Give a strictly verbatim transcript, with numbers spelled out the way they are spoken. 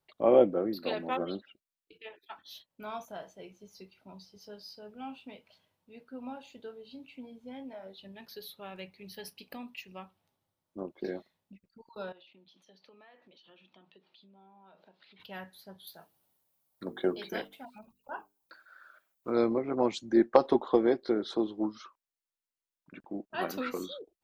Ah ouais, bah oui, Parce que bah on la mange la même chose. Enfin, non, ça, ça existe ceux qui font aussi sauce blanche, mais vu que moi je suis d'origine tunisienne, euh, j'aime bien que ce soit avec une sauce piquante, tu vois. Ok. Du coup, euh, je fais une petite sauce tomate, mais je rajoute un peu de piment, euh, paprika, tout ça, tout ça. Ok, Et toi, ok. tu en manges quoi? Euh, moi, je mange des pâtes aux crevettes euh, sauce rouge. Du coup, Ah, la même toi aussi? chose.